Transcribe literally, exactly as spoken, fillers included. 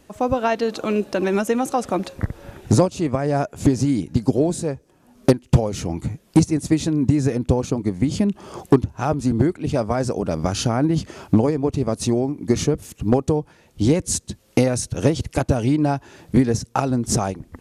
Vorbereitet und dann werden wir sehen, was rauskommt. Sochi war ja für Sie die große Enttäuschung. Ist inzwischen diese Enttäuschung gewichen und haben Sie möglicherweise oder wahrscheinlich neue Motivation geschöpft? Motto, jetzt erst recht, Katharina will es allen zeigen.